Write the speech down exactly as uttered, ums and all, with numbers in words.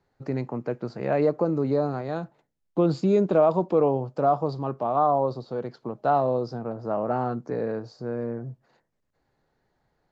tienen contactos allá. Ya cuando llegan allá, consiguen trabajo, pero trabajos mal pagados o sobreexplotados en restaurantes. eh,